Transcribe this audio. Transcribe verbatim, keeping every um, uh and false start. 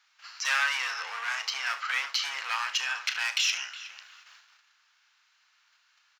There is already a pretty large collection.